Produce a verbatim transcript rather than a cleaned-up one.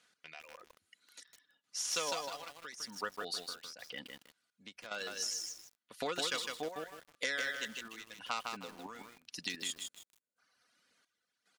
in that order. So, so I want to create some ripples for a second, because before the show, before Eric and Drew even hopped in the room to do this,